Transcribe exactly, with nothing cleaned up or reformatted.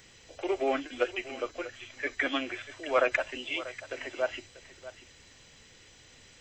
ኩሩ በወንድም በስቲም በኩል ህገ መንግስቱ ወረቀት እንጂ በተግባር